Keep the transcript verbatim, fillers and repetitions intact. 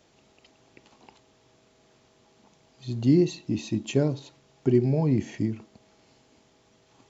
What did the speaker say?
здесь и сейчас прямой эфир